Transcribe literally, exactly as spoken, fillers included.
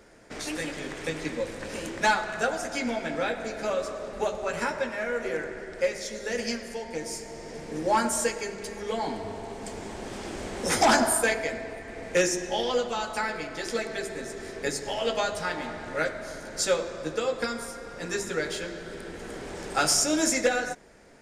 Thank, Thank you. you. Thank you both. Okay. Now, that was a key moment, right? Because what, what happened earlier is she let him focus one second too long. One second. It's all about timing, just like business. It's all about timing, right? So the dog comes in this direction. As soon as he does,